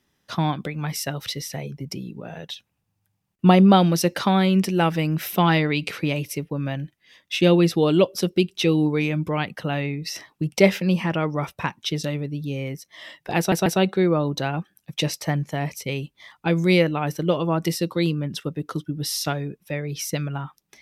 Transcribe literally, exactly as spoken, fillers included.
can't bring myself to say the D word. My mum was a kind, loving, fiery, creative woman. She always wore lots of big jewellery and bright clothes. We definitely had our rough patches over the years, but as I, as I grew older, I've just turned thirty, I realised a lot of our disagreements were because we were so very similar.